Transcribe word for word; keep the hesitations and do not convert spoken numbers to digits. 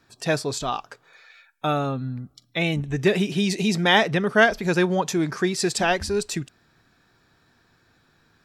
Tesla stock. Um, and the de- he, he's he's mad at Democrats because they want to increase his taxes to